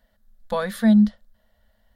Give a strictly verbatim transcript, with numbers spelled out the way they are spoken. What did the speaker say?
boyfriend